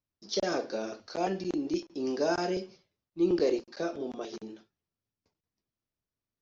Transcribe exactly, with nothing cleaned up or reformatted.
icyaga kandi ndi ingare n'ingarika mu mahina